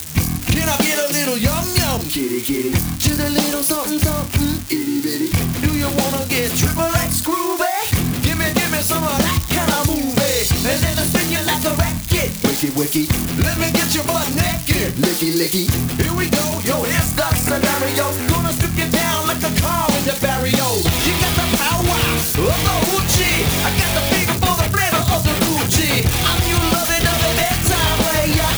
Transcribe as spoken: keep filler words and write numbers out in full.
Can I get a little yum yum? Kitty kitty. Just a little something something. Itty bitty. Do you wanna get triple X groovy? Give me, give me some of that kind of movie. And then I spin you like a racket. Wicky wicky. Let me get your butt naked. Licky licky. Here we go. Yo, here's the scenario. Gonna strip you down like a car in the barrio. You got the power of the hoochie. I got the figure for the flavor of the Gucci. I'm your lovey-dovey bedtime player.